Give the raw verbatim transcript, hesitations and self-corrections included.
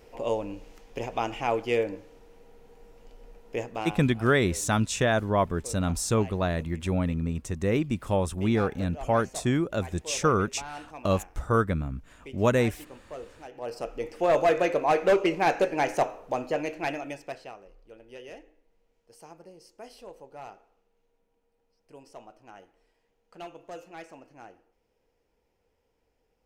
Taken to Grace, I'm Chad Roberts, and I'm so glad you're joining me today because we are in part two of the Church of Pergamum. What a f- The Sabbath day is special for God.